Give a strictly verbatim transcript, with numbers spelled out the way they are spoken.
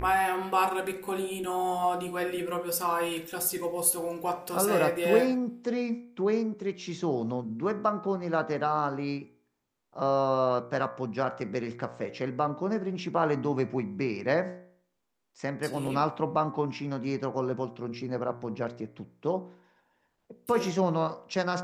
Ma è un bar piccolino, di quelli proprio, sai, il classico posto con quattro Allora, tu sedie. entri, tu entri e ci sono due banconi laterali eh, per appoggiarti e bere il caffè. C'è il bancone principale dove puoi bere, sempre con un Sì, altro banconcino dietro con le poltroncine per appoggiarti e tutto. E poi ci sì. sono, c'è una